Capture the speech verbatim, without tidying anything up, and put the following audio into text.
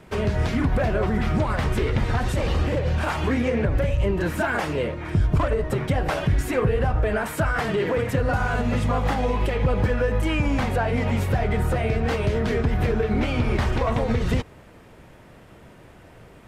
And you better rewind it. I take hip-hop, re-innovate and design it. Put it together, sealed it up and I signed it. Wait till I unleash my full capabilities. I hear these faggots saying they ain't really feeling me. Well homie,